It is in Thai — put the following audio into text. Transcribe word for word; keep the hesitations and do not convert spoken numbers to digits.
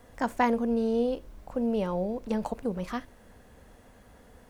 กับแฟนคนนี้คุณเหมียวยังคบอยู่ไหมคะ